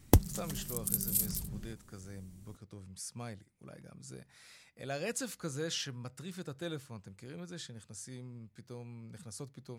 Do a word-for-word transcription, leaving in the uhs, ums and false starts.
סתם לשלוח איזה מס בודד כזה, בוקר טוב עם סמיילי, אולי גם זה. אלא רצף כזה שמטריף את הטלפון, אתם מכירים את זה? שנכנסים פתאום, נכנסות פתאום